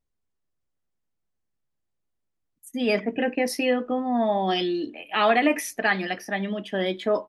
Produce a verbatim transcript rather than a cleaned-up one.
Sí, ese creo que ha sido como el... Ahora la extraño, la extraño mucho. De hecho,